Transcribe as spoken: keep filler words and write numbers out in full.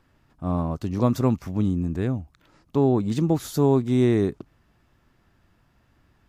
어, 어떤 유감스러운 부분이 있는데요. 또 이진복 수석이